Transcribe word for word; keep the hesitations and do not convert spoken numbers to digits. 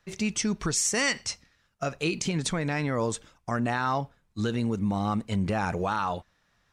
fifty-two percent of eighteen to twenty-nine year olds are now living with mom and dad. Wow.